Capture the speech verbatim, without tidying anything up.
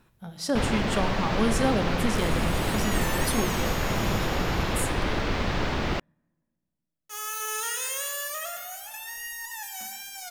呃社区中哈，或者是我们自己的人就是合作的。